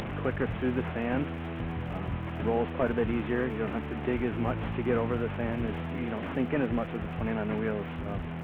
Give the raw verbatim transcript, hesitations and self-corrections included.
quicker through the sand. Um, rolls quite a bit easier. You don't have to dig as much to get over the sand. It's, you don't sink in as much as the twenty-nine wheels. So.